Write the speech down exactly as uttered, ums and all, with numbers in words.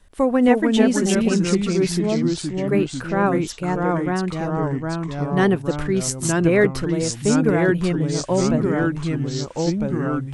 For whenever, For whenever Jesus, Jesus came to Jerusalem, Jerusalem great crowds gathered around him. Around him. None of the priests None dared to lay a finger on him in the open.